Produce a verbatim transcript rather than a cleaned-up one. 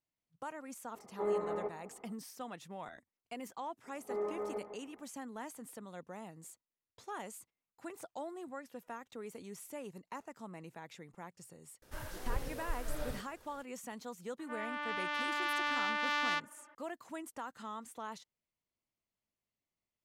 buttery soft Italian leather bags, and so much more. And is all priced at fifty to eighty percent less than similar brands. Plus, Quince only works with factories that use safe and ethical manufacturing practices. Pack your bags with high-quality essentials you'll be wearing for vacations to come with Quince. Go to quince dot com slash